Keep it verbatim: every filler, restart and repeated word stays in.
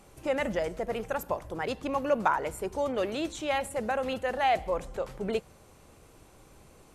Più emergente per il trasporto marittimo globale, secondo l'I C S Barometer Report pubblicato